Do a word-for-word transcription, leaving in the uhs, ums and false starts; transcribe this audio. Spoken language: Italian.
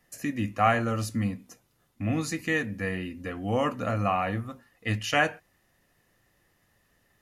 Testi di Tyler Smith, musiche dei The Word Alive e Chet